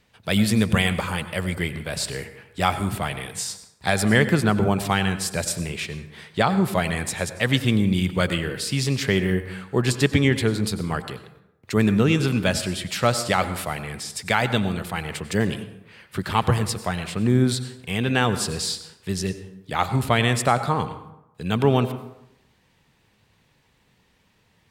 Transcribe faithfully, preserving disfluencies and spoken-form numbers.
by using the brand behind every great investor, Yahoo Finance. As America's number one finance destination, Yahoo Finance has everything you need, whether you're a seasoned trader or just dipping your toes into the market. Join the millions of investors who trust Yahoo Finance to guide them on their financial journey. For comprehensive financial news and analysis, visit yahoo finance dot com. The number one